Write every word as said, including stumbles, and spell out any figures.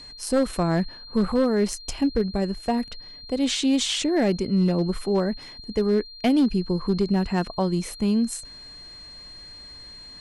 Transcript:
So far, her horror is tempered by the fact that she is sure I didn't know before that there were any people who did not have all these things.